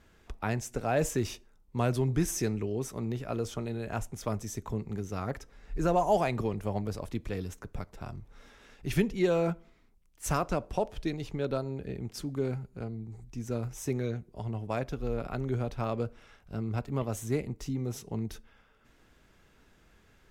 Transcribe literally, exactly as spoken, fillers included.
eins dreißig mal so ein bisschen los und nicht alles schon in den ersten zwanzig Sekunden gesagt. Ist aber auch ein Grund, warum wir es auf die Playlist gepackt haben. Ich finde ihr zarter Pop, den ich mir dann im Zuge ähm, dieser Single auch noch weitere angehört habe, ähm, hat immer was sehr Intimes und